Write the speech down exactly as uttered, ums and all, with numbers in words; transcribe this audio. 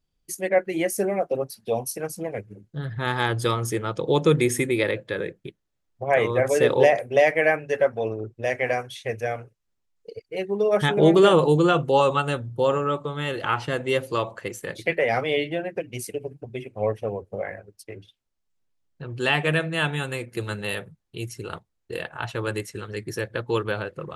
Peacemaker ইয়ে ছিল না, তোর হচ্ছে জন সিনা ছিল নাকি? হ্যাঁ হ্যাঁ, জন সিনা তো, ও তো ডিসিরই ক্যারেক্টার আর কি। তো ভাই তারপরে হচ্ছে যে ও, ব্ল্যাক ব্ল্যাক অ্যাডাম যেটা বল, ব্ল্যাক অ্যাডাম, সেজাম, এ- এগুলো হ্যাঁ আসলে মানে ওগুলা, তোর, ওগুলা ব- মানে বড় রকমের আশা দিয়ে ফ্লপ খাইছে আর কি। সেটাই আমি এই জন্যই তো ডিসির উপর খুব বেশি ভরসা করতে পারি না, বুঝছিস? ব্ল্যাক অ্যাডাম নিয়ে আমি অনেক মানে ই ছিলাম, যে আশাবাদী ছিলাম যে কিছু একটা করবে হয়তো বা।